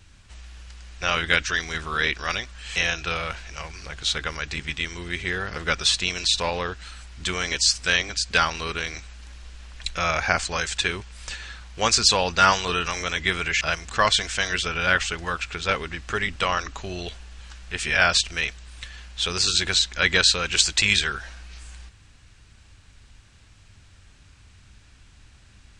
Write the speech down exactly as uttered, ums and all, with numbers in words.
Now we've got Dreamweaver eight running, and uh, you know, like I said, I got my D V D movie here. I've got the Steam installer doing its thing. It's downloading uh, Half-Life two. Once it's all downloaded, I'm going to give it a sh I'm crossing fingers that it actually works, because that would be pretty darn cool if you asked me. So this is, I guess, uh, just a teaser.